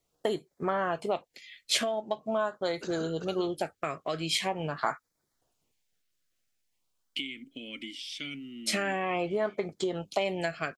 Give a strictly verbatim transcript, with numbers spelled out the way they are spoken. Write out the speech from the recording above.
ติดมากที่แบบชอบมากๆเลยคือไม่รู้รู้จักเปล่า Audition น่ะค่ะเกม Audition ใช่ที่มันเป็นเกมเต้นน่ะค่ะ